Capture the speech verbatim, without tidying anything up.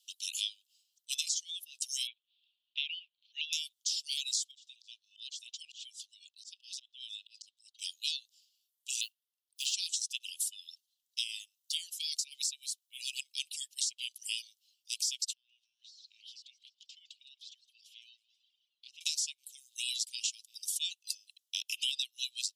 But then how, when they struggle from three, they don't really try to switch things up much. They try to shoot through it. As opposed to doing it, ends up working out well. But the shots just did not fall. And De'Aaron Fox obviously was, you know, an uncharacteristic game for him. I think six turnovers. Uh, he's doing about two of twelve starting on the field. I think that second quarter really just kind of shot them in the foot. And at the end, that really wasn't